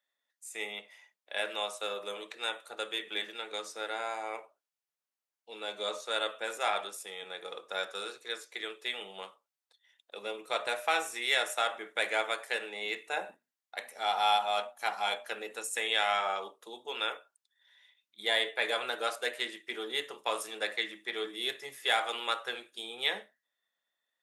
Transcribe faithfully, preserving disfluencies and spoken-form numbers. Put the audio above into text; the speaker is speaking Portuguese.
Sim. É, nossa, eu lembro que na época da Beyblade o negócio era. O negócio era pesado, assim. O negócio, tá, todas as crianças queriam ter uma. Eu lembro que eu até fazia, sabe? Eu pegava a caneta, a, a, a, a- a caneta sem a, o tubo, né? E aí pegava um negócio daquele de pirulito, um pauzinho daquele de pirulito, enfiava numa tampinha